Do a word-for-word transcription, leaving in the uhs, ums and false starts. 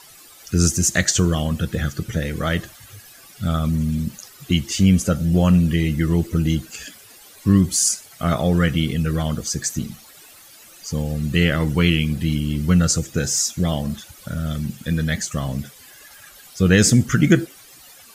this is this extra round that they have to play, right? Um, the teams that won the Europa League groups are already in the round of sixteen. So they are waiting the winners of this round um, in the next round. So there's some pretty good